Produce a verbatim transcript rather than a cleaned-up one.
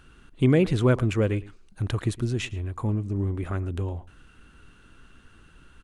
He made his weapons ready and took his position in a corner of the room behind the door.